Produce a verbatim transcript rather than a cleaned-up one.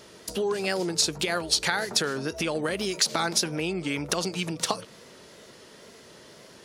exploring elements of Geralt's character that the already expansive main game doesn't even touch.